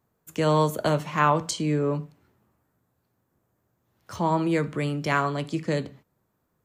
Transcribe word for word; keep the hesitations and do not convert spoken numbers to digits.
skills of how to calm your brain down. Like you could